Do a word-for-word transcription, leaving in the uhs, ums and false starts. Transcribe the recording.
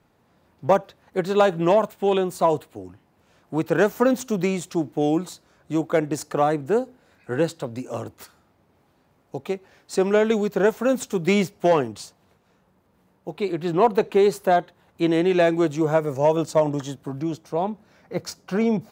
but it is like North Pole and South Pole. With reference to these two poles, you can describe the rest of the earth. Okay. Similarly, with reference to these points, okay, it is not the case that in any language you have a vowel sound which is produced from extreme